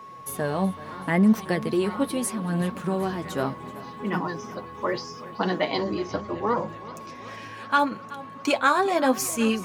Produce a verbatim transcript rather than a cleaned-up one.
있어요. 많은 국가들이 호주의 상황을 부러워하죠. You know, is of course one of the envies of the world. Um, the island of Sea